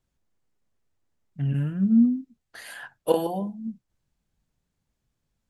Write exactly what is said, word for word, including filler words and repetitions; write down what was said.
Mm, oh,